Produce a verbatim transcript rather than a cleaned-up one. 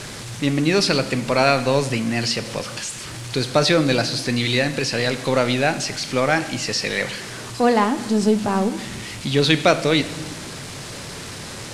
Bienvenidos a la temporada dos de Inercia Podcast, tu espacio donde la sostenibilidad empresarial cobra vida, se explora y se celebra. Hola, yo soy Pau. Y yo soy Pato. Y